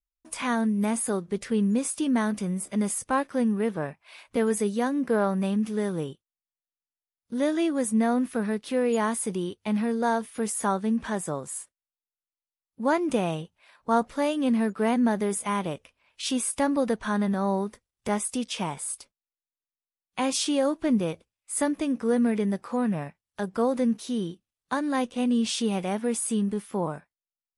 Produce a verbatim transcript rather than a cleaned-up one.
town nestled between misty mountains and a sparkling river, there was a young girl named Lily. Lily was known for her curiosity and her love for solving puzzles. One day, while playing in her grandmother's attic, she stumbled upon an old, dusty chest. As she opened it, something glimmered in the corner, a golden key, unlike any she had ever seen before.